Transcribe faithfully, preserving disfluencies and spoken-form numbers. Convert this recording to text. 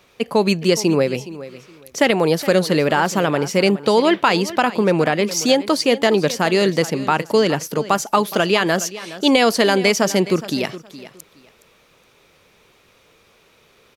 de COVID diecinueve. Ceremonias fueron celebradas al amanecer en todo el país para conmemorar el ciento siete aniversario del desembarco de las tropas australianas y neozelandesas en Turquía.